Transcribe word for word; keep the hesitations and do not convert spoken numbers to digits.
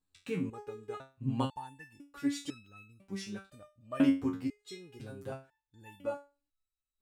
ꯀꯤ ꯃꯇꯝꯗ ꯃꯄꯥꯟꯗꯒꯤ ꯈ꯭ꯔꯤꯁꯇꯤꯌꯟ ꯂꯥꯏꯅꯤꯡ ꯄꯨꯁꯤꯜꯂꯛꯇꯨꯅ ꯃꯅꯤꯄꯨꯔꯒꯤ ꯆꯤꯡꯒꯤ ꯂꯝꯗ ꯂꯩꯕ